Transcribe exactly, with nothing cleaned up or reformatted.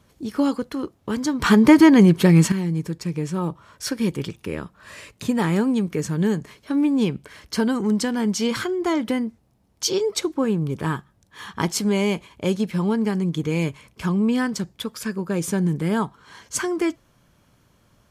이거하고 또 완전 반대되는 입장의 사연이 도착해서 소개해드릴게요. 김아영님께서는 현미님, 저는 운전한 지 한 달 된 찐 초보입니다. 아침에 아기 병원 가는 길에 경미한 접촉사고가 있었는데요. 상대